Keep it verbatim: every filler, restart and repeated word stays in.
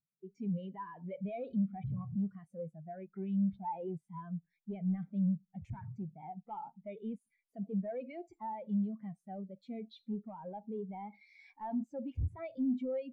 to me that their impression of Newcastle is a very green place, um, yet nothing attractive there. But there is something very good uh, in Newcastle. The church people are lovely there. Um, so because I enjoy